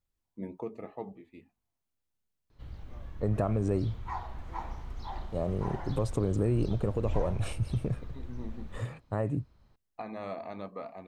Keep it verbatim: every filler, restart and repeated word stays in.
من كتر حبي فيها. انت عامل زيي، يعني الباستا بالنسبه لي ممكن اخدها حقن عادي. انا انا ب... انا